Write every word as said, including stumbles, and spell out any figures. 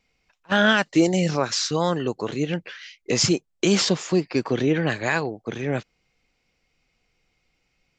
Ah, tienes razón, lo corrieron. eh, Sí, eso fue que corrieron a Gago, corrieron a